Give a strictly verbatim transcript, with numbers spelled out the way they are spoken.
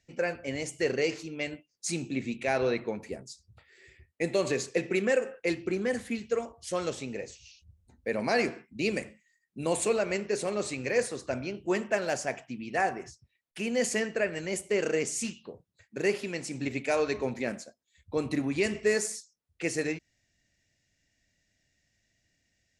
entran en este régimen simplificado de confianza. Entonces, el primer, el primer filtro son los ingresos. Pero Mario, dime, no solamente son los ingresos, también cuentan las actividades. ¿Quiénes entran en este RESICO, régimen simplificado de confianza? Contribuyentes que se dedican